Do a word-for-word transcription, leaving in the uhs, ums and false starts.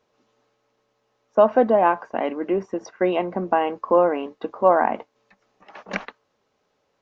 Sulfur dioxide reduces free and combined chlorine to chloride.